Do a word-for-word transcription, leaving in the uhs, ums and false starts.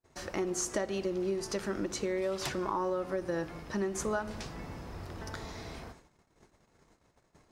and studied and used different materials from all over the peninsula.